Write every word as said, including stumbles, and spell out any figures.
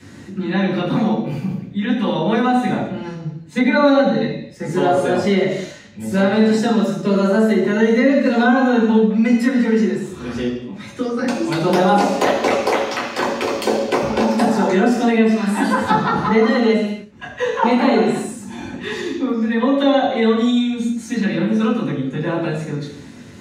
になる方もいるとは思いますが、うん、セクラはなんでね、セクラだし、ツアーメンとしてもずっと出させていただいてるっていうのもあるので、もうめちゃめちゃ嬉しいです。嬉しい。おめでとうございます。おめでとうございます。よろしくお願いします。出たいです。出たいです。本当はよにんスペシャルよにん揃った時に撮りたかったんですけど、